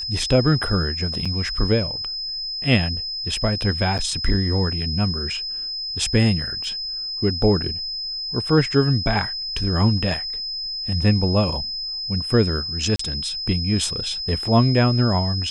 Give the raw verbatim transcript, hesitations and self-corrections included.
The stubborn courage of the English prevailed, and, despite their vast superiority in numbers, the Spaniards, who had boarded, were first driven back to their own deck, and then below, when further resistance being useless, they flung down their arms